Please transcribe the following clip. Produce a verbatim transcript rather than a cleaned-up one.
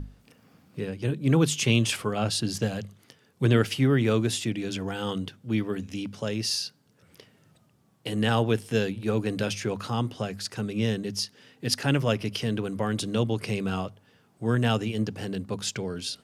Yeah, you know, you know what's changed for us is that when there were fewer yoga studios around, we were the place. And now with the yoga industrial complex coming in, it's it's kind of like akin to when Barnes and Noble came out. We're now the independent bookstores